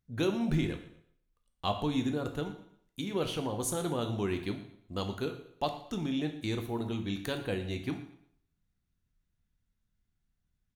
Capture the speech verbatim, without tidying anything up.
ഗംഭീരം! അപ്പൊ ഇതിനർത്ഥം ഈ വർഷം അവസാനമാകുമ്പോഴേക്കും നമുക്ക് പത്ത് മില്യൺ ഇയർഫോണുകൾ വിൽക്കാൻ കഴിഞ്ഞേക്കും.